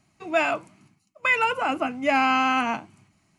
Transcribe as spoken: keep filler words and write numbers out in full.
แบบไม่รักษาสัญญา